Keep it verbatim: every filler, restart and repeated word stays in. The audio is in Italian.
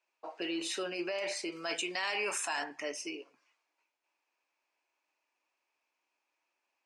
per il suo universo immaginario fantasy.